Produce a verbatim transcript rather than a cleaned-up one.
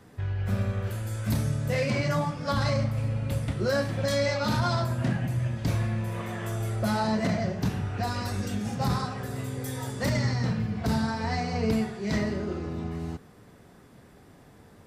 They don't like the flavor, but it doesn't stop them by you.